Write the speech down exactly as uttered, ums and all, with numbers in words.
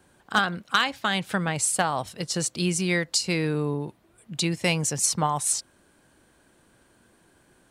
Um, I find for myself, it's just easier to do things in small steps.